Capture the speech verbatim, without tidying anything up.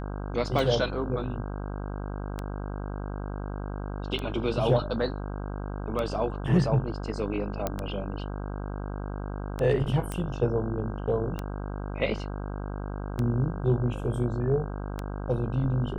Du hast praktisch dann irgendwann. Ich denke mal, du wirst auch. Hab, du wirst auch, du wirst auch nicht tesorierend haben wahrscheinlich. Äh, ich habe viel tesorierend, glaube ich. Echt? Mhm, so wie ich das hier sehe. Also die, die ich